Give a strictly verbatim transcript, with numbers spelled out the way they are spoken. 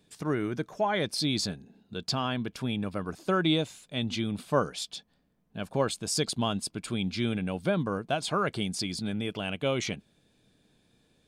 through the quiet season, the time between November thirtieth and June first. Now, of course, the six months between June and November, that's hurricane season in the Atlantic Ocean.